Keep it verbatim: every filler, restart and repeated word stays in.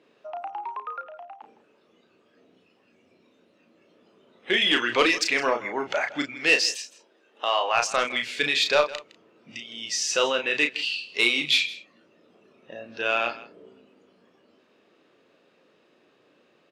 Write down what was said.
Hey everybody, it's GamerRobbie. We're back with Myst. Uh, last time we finished up the Selenitic Age, and uh,